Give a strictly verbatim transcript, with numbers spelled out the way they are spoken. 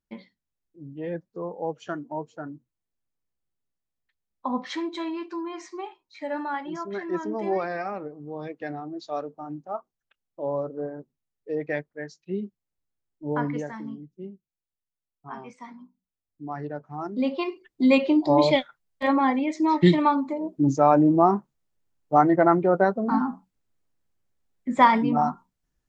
ये तो option option option चाहिए तुम्हें? इसमें शर्म आ रही है इसमें ऑप्शन इसमें मांगते वो हुए? है यार, वो है क्या नाम है, शाहरुख खान था और एक एक्ट्रेस थी, वो इंडिया की पाकिस्तानी। नहीं थी। हाँ, पाकिस्तानी। माहिरा खान। लेकिन लेकिन तुम्हें और शर्म आ रही है इसमें ऑप्शन मांगते हुए? जालिमा। रानी का नाम क्या बताया तुमने? हाँ, ना, जालिमा।